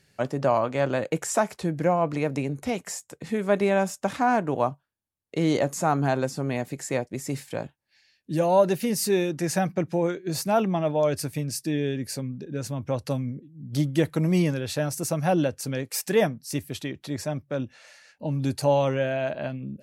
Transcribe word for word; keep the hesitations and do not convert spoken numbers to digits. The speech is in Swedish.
idag, eller exakt hur bra blev din text? Hur värderas det här då i ett samhälle som är fixerat vid siffror? Ja, det finns ju till exempel på hur snäll man har varit, så finns det ju liksom det som man pratar om gigekonomin eller tjänstesamhället som är extremt sifferstyrt. Till exempel om du tar en,